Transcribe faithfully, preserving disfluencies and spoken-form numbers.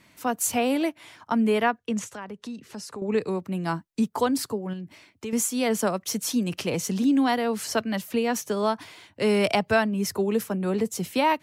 for at tale om netop en strategi for skoleåbninger i grundskolen. Det vil sige altså op til tiende klasse. Lige nu er det jo sådan, at flere steder øh, er børnene i skole fra nul til fjerde